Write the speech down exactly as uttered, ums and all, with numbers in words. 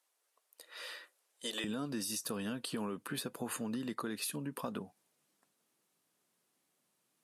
Il est l'un des historiens qui ont le plus approfondi les collections du Prado.